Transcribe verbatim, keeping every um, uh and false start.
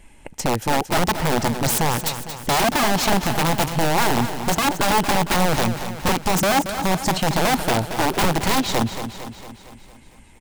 For independent research. The information provided herein is not legally binding, but it does not constitute an offer or invitation